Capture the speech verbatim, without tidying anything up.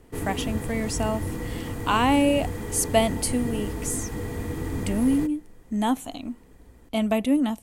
refreshing for yourself. I spent two weeks doing nothing. And by doing nothing,